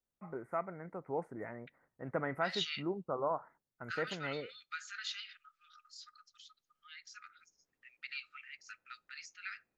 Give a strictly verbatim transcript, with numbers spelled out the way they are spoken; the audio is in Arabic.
صعب صعب ان انت تواصل يعني. انت ما ينفعش ماشي. تلوم صلاح، انا انا شايف مش ان هي. بلومه، بس انا شايف ان هو خلاص فقد فرصته في ان هو يكسب. انا حاسس ان ديمبلي هو اللي هيكسب لو باريس طلعت.